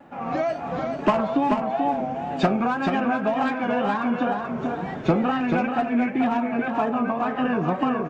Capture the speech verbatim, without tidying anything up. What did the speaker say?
परसों चंद्रानगर में दौरा करे, रामचंद्र चंद्रानगर कम्युनिटी हाल करे, पैदल दौरा करे, जफर